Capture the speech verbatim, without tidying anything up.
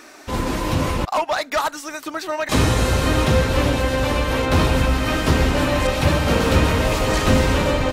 Oh my god, this looks like too much fun. Oh my god.